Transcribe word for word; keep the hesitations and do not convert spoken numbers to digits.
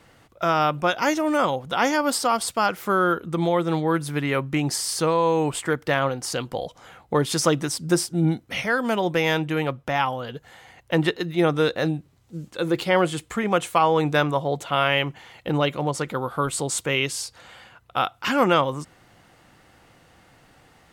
Uh, but I don't know. I have a soft spot for the More Than Words video being so stripped down and simple, where it's just like this this hair metal band doing a ballad, and you know the and the camera's just pretty much following them the whole time in like almost like a rehearsal space. Uh, I don't know.